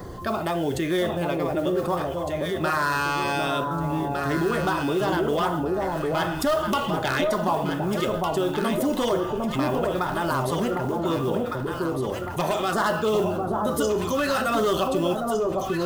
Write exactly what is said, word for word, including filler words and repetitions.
Các bạn đang ngồi chơi game hay là các bạn đang bấm điện thoại mà mà thấy bố mẹ bạn mới ra làm đồ ăn, mới ra làm đồ ăn chớp bắt một cái trong vòng như kiểu chơi có năm phút thôi mà bố mẹ các bạn đã làm xong hết cả bữa cơm rồi và gọi bạn ra ăn cơm. Thật sự không biết các bạn đã bao giờ gặp trường hợp